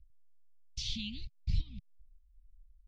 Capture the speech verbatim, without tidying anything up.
情况